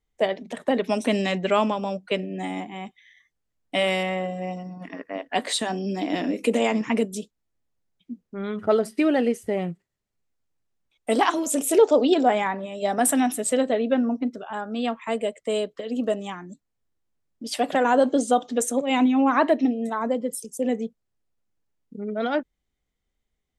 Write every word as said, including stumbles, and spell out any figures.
بتختلف، ممكن دراما، ممكن آه، آه، اكشن، آه، كده يعني الحاجات دي. مم. خلصتيه ولا لسه يعني؟ لا هو سلسلة طويلة يعني، هي مثلا سلسلة تقريبا ممكن تبقى مية وحاجة كتاب تقريبا يعني، مش فاكرة العدد بالظبط، بس هو يعني هو عدد من عدد السلسلة دي. مم. انا